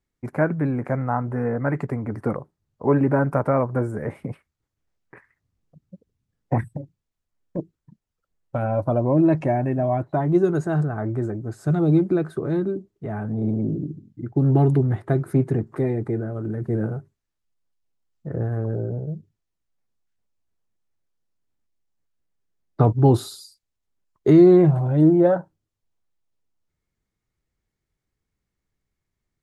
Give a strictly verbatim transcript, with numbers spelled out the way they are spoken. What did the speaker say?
الكلب اللي كان عند ملكة انجلترا. قول لي بقى انت هتعرف ده ازاي؟ ف- فانا بقول لك يعني لو على التعجيز انا سهل اعجزك، بس انا بجيب لك سؤال يعني يكون برضو محتاج فيه تركاية كده ولا كده. آه... طب بص، ايه هي